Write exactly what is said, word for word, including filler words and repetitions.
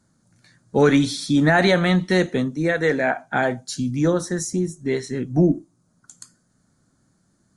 Originariamente dependía de la archidiócesis de Cebú.